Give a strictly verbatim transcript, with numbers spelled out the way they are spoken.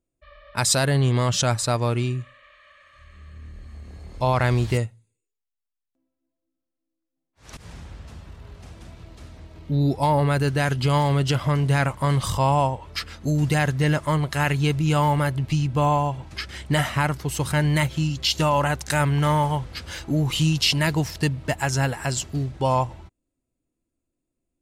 اثر نیما شهسواری. آرمیده. او آمده در جام جهان در آن خاک، او در دل آن قریه بیامد بی باک. نه حرف و سخن نه هیچ دارد غمناک، او هیچ نگفته به ازل از او با.